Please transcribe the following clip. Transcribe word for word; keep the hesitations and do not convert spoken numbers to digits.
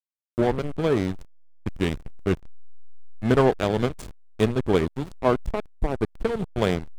Foreman glaze adjacent to mineral elements in the glazes are touched by the kiln flame